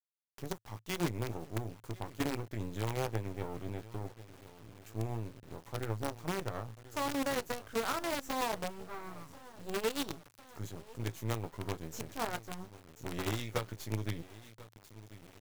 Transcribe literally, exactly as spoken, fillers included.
계속 바뀌고 있는 거고, 그 바뀌는 것도 인정해야 되는 게 어른의 또 좋은 역할이라고 생각합니다. 그런데 이제 그 안에서 뭔가 예의. 그죠. 근데 중요한 건 그거죠. 이제. 지켜야죠. 뭐 예의가 그 친구들이